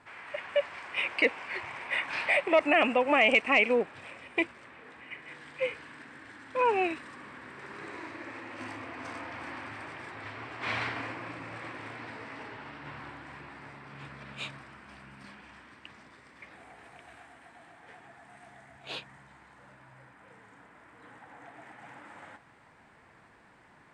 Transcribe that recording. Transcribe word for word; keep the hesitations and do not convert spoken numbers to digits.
รถน้ำตกใหม่ให้ถ่ายรูป